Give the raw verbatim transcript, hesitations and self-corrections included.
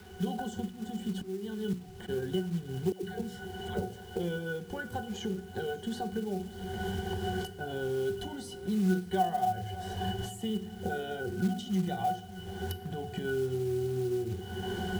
Donc on se retrouve tout de suite sur le Learning, euh, learning Vocals. Euh, pour les traductions, euh, tout simplement, euh, Tools in the Garage, c'est euh, l'outil du garage. Donc euh,